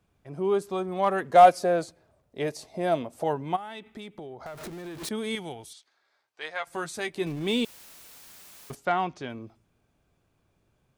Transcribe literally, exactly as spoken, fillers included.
And who is the living water? God says, it's him. For my people have committed two evils. They have forsaken me, the fountain